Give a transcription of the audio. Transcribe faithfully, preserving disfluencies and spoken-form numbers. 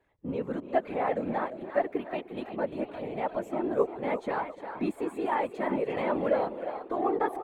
निवृत्त खेळाडूंना इतर क्रिकेट लीग मध्ये खेळण्यापासून रोखण्याच्या बी सी सी आयच्या निर्णयामुळे तोंडच